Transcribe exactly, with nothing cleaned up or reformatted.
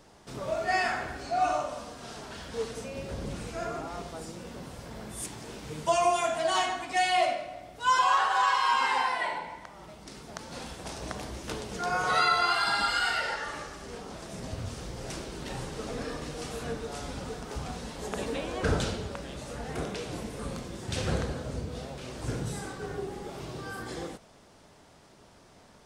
Forward, the Light Brigade! Forward!